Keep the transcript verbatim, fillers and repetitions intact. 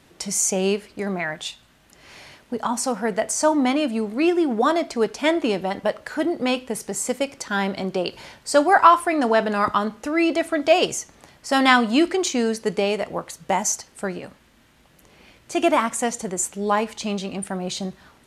to save your marriage. We also heard that so many of you really wanted to attend the event but couldn't make the specific time and date. So we're offering the webinar on three different days. So now you can choose the day that works best for you. To get access to this life-changing information,